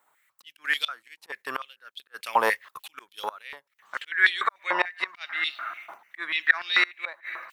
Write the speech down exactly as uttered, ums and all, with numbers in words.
ပြည်သူတွေကရွေးချယ်တင်မြှောက်လိုက်တာဖြစ်တဲ့အကြောင်းလဲအခုလိုပြောပါတယ်အထွေထွေရွေးကောက်ပွဲများကျင်းပပြီးပြည်ပြင်ပြောင်းလဲအတွက်